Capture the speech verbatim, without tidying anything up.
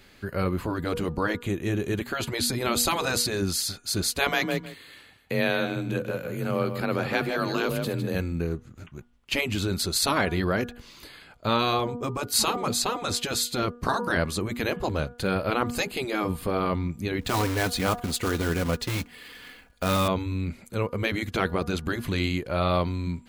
uh, before we go to a break. It, it, it occurs to me, so, you know, some of this is systemic and, uh, you know, kind of a heavier lift and, and uh, changes in society, right? Um, but some some is just uh, programs that we can implement. Uh, and I'm thinking of, um, you know, you're telling Nancy Hopkins' story there at M I T. Um, you know, maybe you could talk about this briefly. Um,